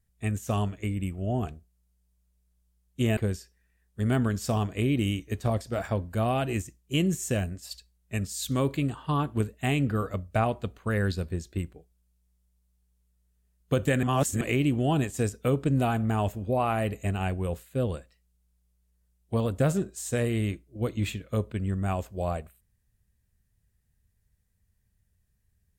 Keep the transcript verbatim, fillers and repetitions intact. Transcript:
and Psalm eighty-one. Yeah, because remember in Psalm eighty, it talks about how God is incensed and smoking hot with anger about the prayers of his people. But then in Psalm eighty-one, it says, open thy mouth wide and I will fill it. Well, it doesn't say what you should open your mouth wide for.